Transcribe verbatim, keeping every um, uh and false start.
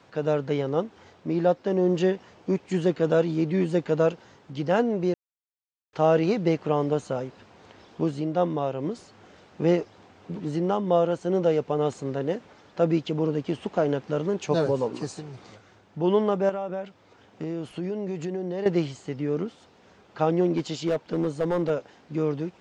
kadar dayanan, milattan önce üç yüze kadar, yedi yüze kadar giden bir tarihi background'a sahip. Bu zindan mağaramız ve zindan mağarasını da yapan aslında ne? Tabii ki buradaki su kaynaklarının çok evet, bol olması. Kesinlikle. Bununla beraber e, suyun gücünü nerede hissediyoruz? Kanyon geçişi yaptığımız zaman da gördük.